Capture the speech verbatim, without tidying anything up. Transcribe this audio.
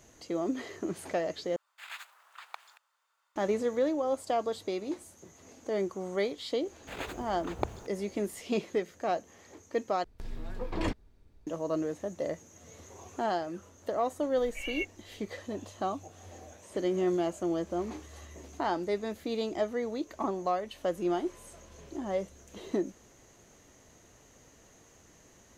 to them. This guy actually has. Uh, these are really well established babies. They're in great shape. Um, as you can see, they've got good body to hold onto his head there. Um, they're also really sweet, if you couldn't tell, sitting here messing with them. Um, they've been feeding every week on large fuzzy mice. I